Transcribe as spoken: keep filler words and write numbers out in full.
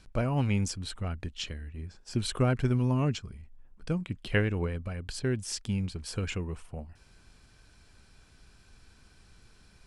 By all means, subscribe to charities. Subscribe to them largely, but don't get carried away by absurd schemes of social reform.